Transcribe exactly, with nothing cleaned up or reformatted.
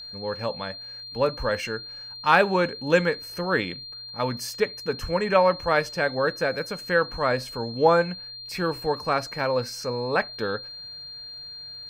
and Lord help my blood pressure, I would limit three. I would stick to the twenty dollars price tag where it's at. That's a fair price for one Tier four class catalyst selector.